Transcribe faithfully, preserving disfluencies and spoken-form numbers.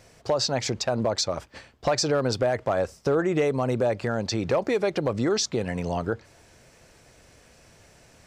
plus an extra ten bucks off. Plexiderm is backed by a thirty day money-back guarantee. Don't be a victim of your skin any longer.